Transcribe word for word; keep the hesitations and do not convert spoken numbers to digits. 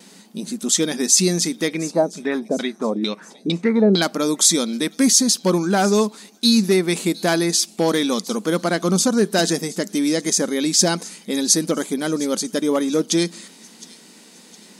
instituciones de ciencia y técnica del territorio. Integran la producción de peces por un lado y de vegetales por el otro. Pero para conocer detalles de esta actividad que se realiza en el Centro Regional Universitario Bariloche,